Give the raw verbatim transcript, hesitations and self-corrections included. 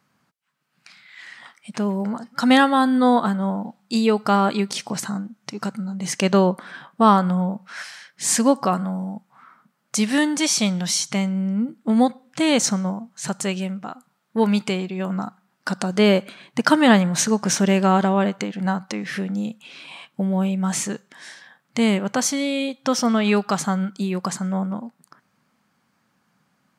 えっと、カメラマンの、あの、飯岡由紀子さんという方なんですけど、は、あの、すごくあの、自分自身の視点を持って、その撮影現場を見ているような方で、で、カメラにもすごくそれが現れているなというふうに思います。で、私とその飯岡さん、飯岡さんのあの、